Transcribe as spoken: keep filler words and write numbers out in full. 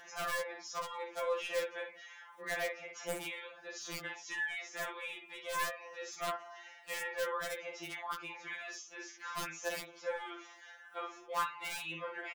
Time and song and fellowship, and we're going to continue the sermon series that we began this month, and uh, we're going to continue working through this this concept of, of one name under